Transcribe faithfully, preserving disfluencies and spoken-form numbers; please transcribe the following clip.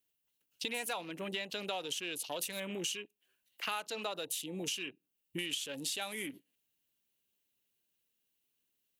今天在我们中间证道的是曹清恩牧师，他证道的题目是与神相遇。